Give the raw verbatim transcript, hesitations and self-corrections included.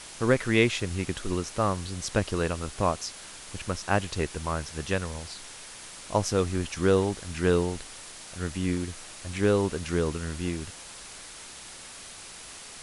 For recreation he could twiddle his thumbs and speculate on the thoughts which must agitate the minds of the generals. Also he was drilled and drilled and reviewed and drilled and drilled and reviewed.